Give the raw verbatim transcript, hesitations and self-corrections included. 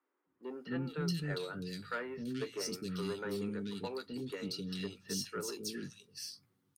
Nintendo Power praised the game for remaining a quality game since its release.